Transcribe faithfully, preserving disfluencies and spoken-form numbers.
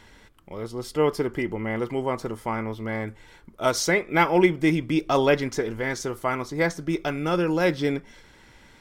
Well, let's let's throw it to the people, man. Let's move on to the finals, man. Uh, Saint, not only did he beat a legend to advance to the finals, he has to beat another legend